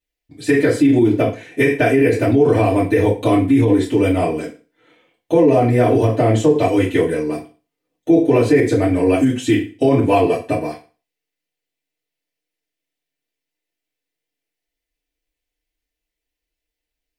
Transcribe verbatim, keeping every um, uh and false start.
sekä sivuilta että edestä murhaavan tehokkaan vihollistulen alle. Kollaania uhataan sotaoikeudella. Kukkula seitsemän nolla yksi on vallattava.